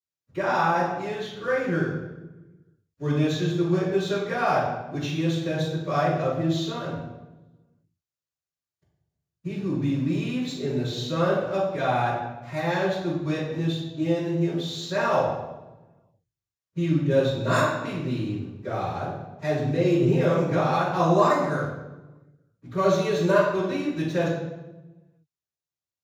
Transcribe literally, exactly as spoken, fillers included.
God is greater. For this is the witness of God, which he has testified of his Son. He who believes in the Son of God has the witness in himself. He who does not believe God has made him, God, a liar, because he has not believed the testimony